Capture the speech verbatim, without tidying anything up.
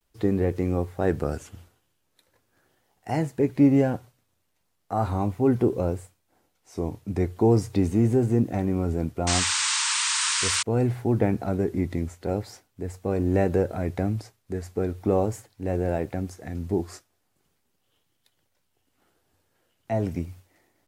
in rating of fibers. As bacteria are harmful to us, so they cause diseases in animals and plants. They spoil food and other eating stuffs. They spoil leather items. They spoil clothes, leather items and books. Algae.